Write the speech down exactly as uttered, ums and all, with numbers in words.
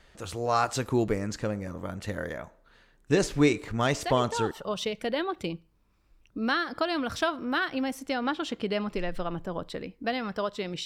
There's lots of cool bands coming out of Ontario. This week, my sponsor... או שיקדם אותי. מה, כל יום לחשוב, מה אם עשיתי משהו שקידם אותי לעבר המטרות שלי? בין אם המטרות שלי